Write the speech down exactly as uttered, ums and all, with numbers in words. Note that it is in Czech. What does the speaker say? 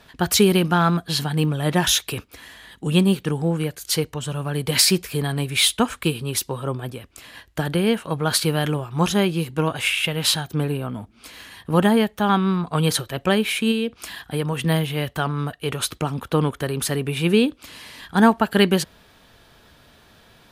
Patří rybám zvaným ledařky. U jiných druhů vědci pozorovali desítky, na nejvýš stovky hnízd pohromadě. Tady v oblasti Verlova moře jich bylo až šedesát milionů. Voda je tam o něco teplejší a je možné, že je tam i dost planktonu, kterým se ryby živí. A naopak ryby